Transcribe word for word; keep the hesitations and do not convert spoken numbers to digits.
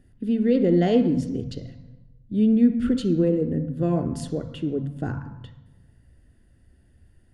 If you read a lady's letter, you knew pretty well in advance what you would find.